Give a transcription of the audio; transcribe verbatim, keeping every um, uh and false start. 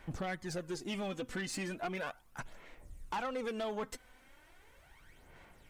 practice at this, even with the preseason. I mean, I, I don't even know what. To